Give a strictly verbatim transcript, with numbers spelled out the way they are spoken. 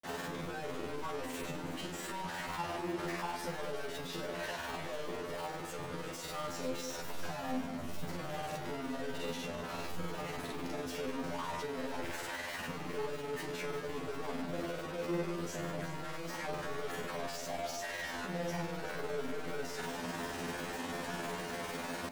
anybody in my life can be peaceful, happy, perhaps in a relationship, but without some good sponsors, um, you don't have to do meditation, you don't have to be demonstrating the light in your life, maybe the way in the future will be the one, maybe maybe someone who knows how to live the core steps, knows how to live the way you're going to